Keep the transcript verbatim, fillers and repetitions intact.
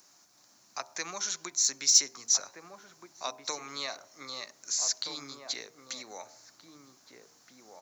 А ты можешь быть собеседница? А, ты можешь быть собеседница? А то мне не скинете пиво. Скинете пиво.